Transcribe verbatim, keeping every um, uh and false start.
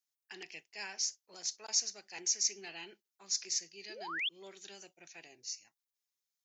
En aquest cas, les places vacants s'assignaran als qui seguiren en l'ordre de preferència.